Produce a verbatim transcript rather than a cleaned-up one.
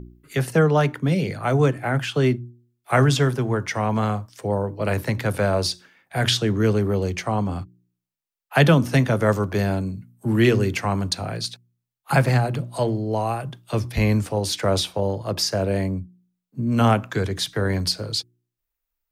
If they're like me, I would actually, I reserve the word trauma for what I think of as actually really, really trauma. I don't think I've ever been really traumatized. I've had a lot of painful, stressful, upsetting, not good experiences.